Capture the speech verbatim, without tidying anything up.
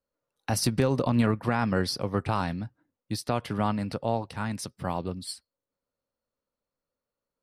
As you build on your grammars over time, you start to run into all kinds of problems.